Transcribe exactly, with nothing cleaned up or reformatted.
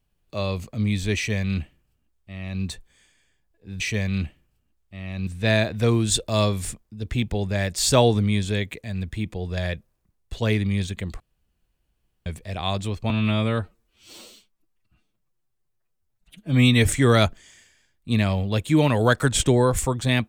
of a musician and and that those of the people that sell the music and the people that play the music and at odds with one another. I mean, if you're a, you know, like you own a record store, for example,